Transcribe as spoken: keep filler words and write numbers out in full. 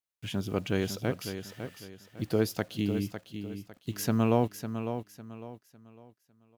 który się nazywa J S X i to jest taki X M L owy